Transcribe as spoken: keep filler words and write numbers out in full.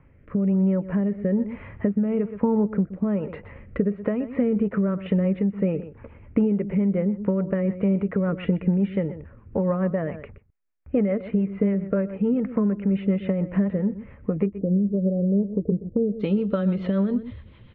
reporting Neil Patterson has made a formal complaint to the state's anti-corruption agency, the Independent Broad-Based Anti-Corruption Commission, or I B A C. In it, he says both he and former Commissioner Shane Patton were victims of an unlawful conspiracy by Miss Allen